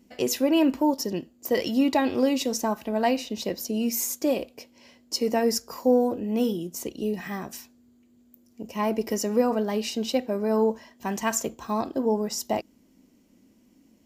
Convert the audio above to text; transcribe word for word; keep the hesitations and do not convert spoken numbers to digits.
It's really important that you don't lose yourself in a relationship, so you stick to those core needs that you have. Okay, because a real relationship, a real fantastic partner will respect